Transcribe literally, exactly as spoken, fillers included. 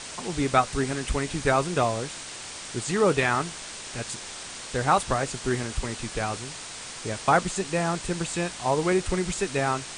That will be about three hundred twenty-two thousand dollars. With zero down, that's their house price of three hundred twenty-two thousand dollars. We have five percent down, ten percent, all the way to twenty percent down.